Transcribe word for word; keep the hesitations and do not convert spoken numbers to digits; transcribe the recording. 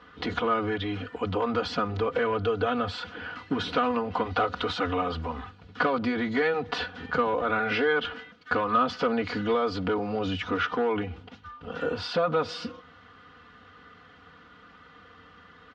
Ti klaviri od onda sam do, evo, do danas u stalnom kontaktu sa glazbom. Kao dirigent, kao aranžer, kao nastavnik glazbe u muzičkoj školi. Sada